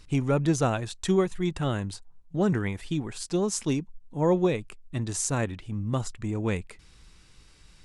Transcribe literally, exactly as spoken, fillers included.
He rubbed his eyes two or three times, wondering if he were still asleep or awake, and decided he must be awake.